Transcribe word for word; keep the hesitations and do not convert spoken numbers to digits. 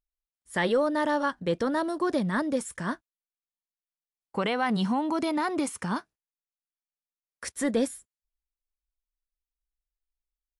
さようならはベトナム語で何ですか？これは日本語で何ですか？靴です。